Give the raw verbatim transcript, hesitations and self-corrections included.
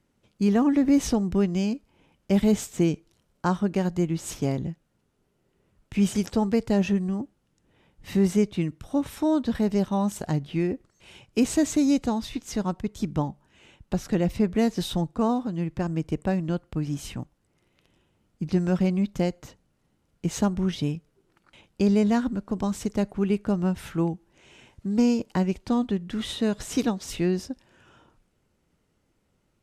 Il enlevait son bonnet et restait à regarder le ciel. Puis il tombait à genoux, faisait une profonde révérence à Dieu et s'asseyait ensuite sur un petit banc, parce que la faiblesse de son corps ne lui permettait pas une autre position. Il demeurait nu-tête et sans bouger, et les larmes commençaient à couler comme un flot, mais avec tant de douceur silencieuse